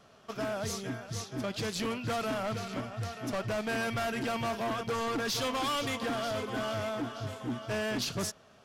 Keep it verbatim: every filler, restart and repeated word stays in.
تا که جون دارم تا دم مرگم آقا دور شما میگردم. عشق